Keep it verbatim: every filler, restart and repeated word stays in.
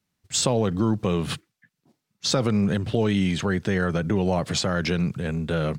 solid group of seven employees right there that do a lot for Sargent. And uh,